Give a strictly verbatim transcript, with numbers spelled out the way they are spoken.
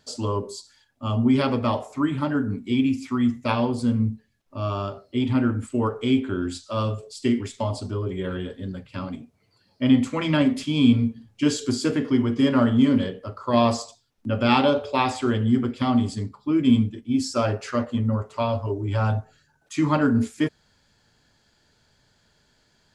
slopes. Um, we have about three hundred eighty-three thousand eight hundred four acres of state responsibility area in the county. And in twenty nineteen, just specifically within our unit across Nevada, Placer, and Yuba counties, including the East Side, Truckee, and North Tahoe, we had two hundred fifty